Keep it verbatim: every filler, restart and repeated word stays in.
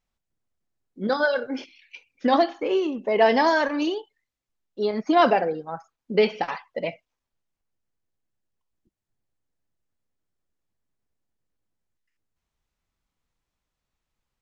No dormí, no, sí, pero no dormí y encima perdimos. Desastre.